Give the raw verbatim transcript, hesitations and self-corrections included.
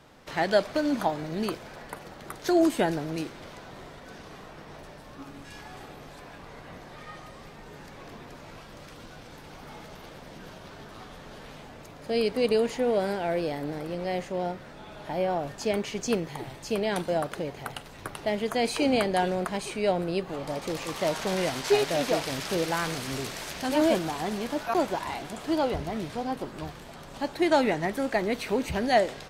台的奔跑能力、周旋能力。所以对刘诗雯而言呢，应该说还要坚持进台，尽量不要退台。但是在训练当中，他需要弥补的就是在中远台的这种对拉能力。但他很难，你看他个子矮，他推到远台，你说他怎么弄？他推到远台之后，感觉球全在